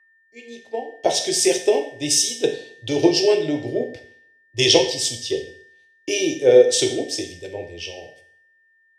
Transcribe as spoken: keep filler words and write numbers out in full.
uniquement parce que certains décident de rejoindre le groupe des gens qui soutiennent. Et euh, ce groupe, c'est évidemment des gens